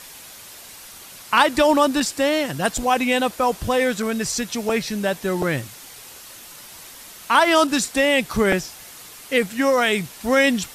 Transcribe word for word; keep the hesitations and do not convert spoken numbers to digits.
I don't understand. That's why the N F L players are in the situation that they're in. I understand, Chris, if you're a fringe